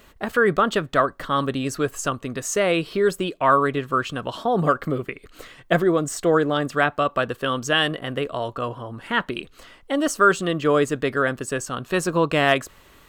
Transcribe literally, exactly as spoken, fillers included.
After a bunch of dark comedies with something to say, here's the R-rated version of a Hallmark movie. Everyone's storylines wrap up by the film's end, and they all go home happy. And this version enjoys a bigger emphasis on physical gags,